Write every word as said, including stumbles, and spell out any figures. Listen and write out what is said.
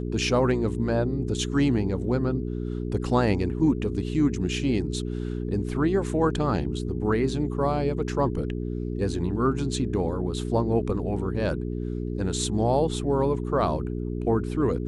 The shouting of men, the screaming of women, the clang and hoot of the huge machines, and three or four times the brazen cry of a trumpet as an emergency door was flung open overhead, and a small swirl of crowd poured through it